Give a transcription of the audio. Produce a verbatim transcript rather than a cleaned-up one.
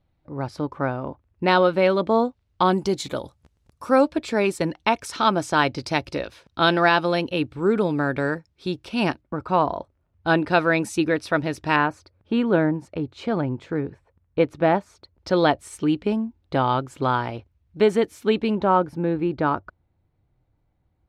Russell Crowe. Now available on digital. Crowe portrays an ex-homicide detective, unraveling a brutal murder he can't recall. Uncovering secrets from his past, he learns a chilling truth. It's best to let sleeping dogs lie. Visit sleeping dogs movie dot com.